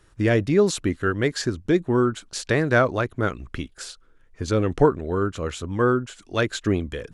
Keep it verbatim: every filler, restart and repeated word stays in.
The ideal speaker makes his big words stand out like mountain peaks. His unimportant words are submerged like stream beds.